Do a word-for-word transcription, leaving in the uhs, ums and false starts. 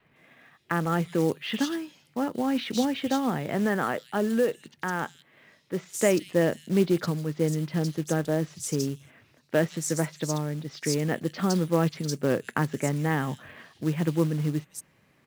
And I thought, should I? Why, why, sh- why should I? And then I, I looked at the state that Mediacom was in in terms of diversity versus the rest of our industry. And at the time of writing the book, as again now, we had a woman who was